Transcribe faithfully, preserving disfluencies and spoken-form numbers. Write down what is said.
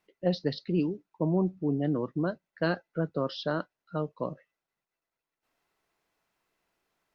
Es descriu com un puny enorme que retorça el cor.